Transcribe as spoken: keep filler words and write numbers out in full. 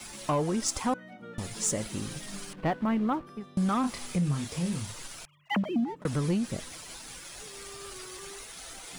Always tell me, said he, that my luck is not in my tail. Never believe it.